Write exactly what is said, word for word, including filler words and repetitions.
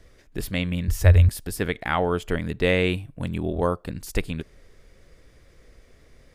This may mean setting specific hours during the day when you will work and sticking to